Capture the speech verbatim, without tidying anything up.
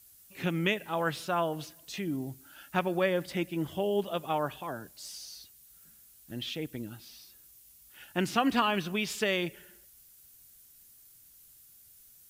commit ourselves to have a way of taking hold of our hearts and shaping us. And sometimes we say,